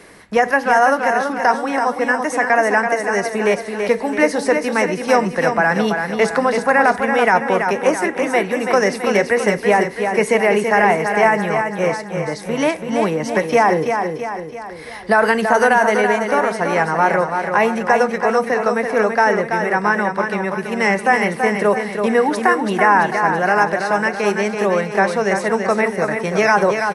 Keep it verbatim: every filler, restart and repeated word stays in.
Y ha trasladado que resulta muy emocionante sacar adelante este desfile, que cumple su séptima edición, pero para mí es como si fuera la primera, porque es el primer y único desfile presencial que se realizará este año. Es un desfile muy especial. La organizadora del evento, Rosalía Navarro, ha indicado que conoce el comercio local de primera mano porque mi oficina está en el centro y me gusta mirar, saludar a la persona que hay dentro en caso de ser un comercio recién llegado